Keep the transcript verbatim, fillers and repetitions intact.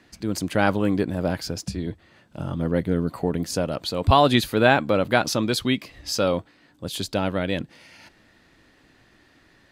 Doing some traveling, didn't have access to uh, my regular recording setup. So apologies for that, but I've got some this week, so let's just dive right in.